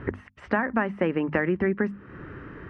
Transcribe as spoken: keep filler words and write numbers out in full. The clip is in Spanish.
Start by saving thirty-three percent.